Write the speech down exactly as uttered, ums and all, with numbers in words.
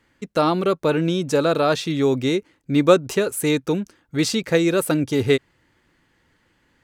ಈ ತಾಮ್ರಪರ್ಣೀ ಜಲರಾಶಿಯೋಗೇ ನಿಬಧ್ಯ ಸೇತುಂ ವಿಶಿಖೈರಸಂಖ್ಯೈಃ।